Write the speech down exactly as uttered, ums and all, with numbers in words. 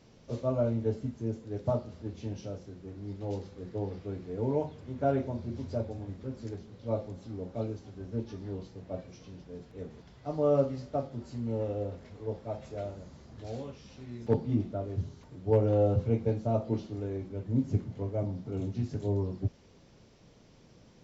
Totalul al investiției este de patru sute cincizeci și șase de mii nouă sute douăzeci și doi de euro, din care contribuția comunității, respectiv a Consiliului Local, este de zece mii o sută patruzeci și cinci de euro. Am uh, vizitat puțin uh, locația nouă și copiii care vor uh, frecvența cursurile grădinițe cu program prelungit se vor